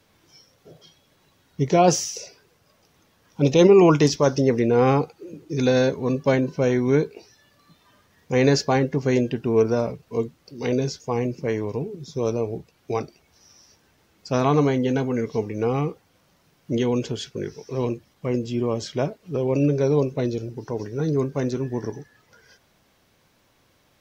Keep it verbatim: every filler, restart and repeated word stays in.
Because அந்த terminal voltage பார்த்தீங்க அப்படின்னா இதில் one point five minus point two five into two வருதா, மைனஸ் பாயிண்ட் ஃபைவ் வரும். ஸோ அதான் ஒன். ஸோ அதனால் நம்ம இங்கே என்ன பண்ணியிருக்கோம் அப்படின்னா இங்கே ஒன் சர்ச் பண்ணியிருக்கோம். அதாவது ஒன் பாயிண்ட் ஜீரோ ஹவர்ஸில் அதாவது ஒன்றுங்கிறது ஒன் பாயிண்ட் ஜீரோன்னு போட்டோம் அப்படின்னா இங்கே ஒன் பாயிண்ட் ஜீரோன்னு போட்டிருக்கோம்.